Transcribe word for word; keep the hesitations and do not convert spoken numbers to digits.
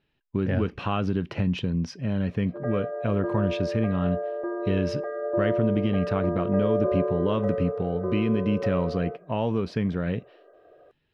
with, yeah. with positive tensions. And I think what Elder Cornish is hitting on is right from the beginning, talking about know the people, love the people, be in the details, like all those things, right?